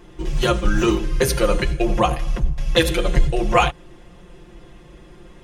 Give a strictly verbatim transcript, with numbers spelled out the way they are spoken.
Yeah, blue, it's gonna be alright. It's gonna be alright.